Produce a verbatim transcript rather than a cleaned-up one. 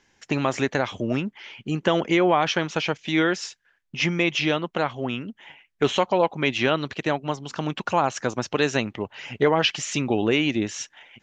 tem umas letras ruins. Então eu acho a Amy Sasha Fierce de mediano pra ruim. Eu só coloco mediano porque tem algumas músicas muito clássicas, mas, por exemplo, eu acho que Single Ladies